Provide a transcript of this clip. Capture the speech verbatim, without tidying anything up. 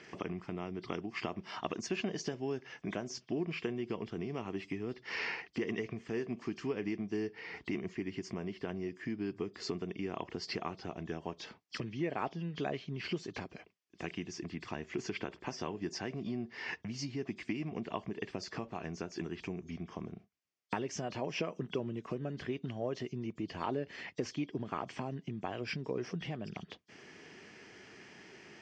auf einem Kanal mit drei Buchstaben. Aber inzwischen ist er wohl ein ganz bodenständiger Unternehmer, habe ich gehört, der in Eggenfelden Kultur erleben will. Dem empfehle ich jetzt mal nicht Daniel Kübelböck, sondern eher auch das Theater an der Rott. Und wir radeln gleich in die Schlussetappe. Da geht es in die drei Flüsse Stadt Passau. Wir zeigen Ihnen, wie Sie hier bequem und auch mit etwas Körpereinsatz in Richtung Wien kommen. Alexander Tauscher und Dominik Hollmann treten heute in die Betale. Es geht um Radfahren im bayerischen Golf- und Hermenland.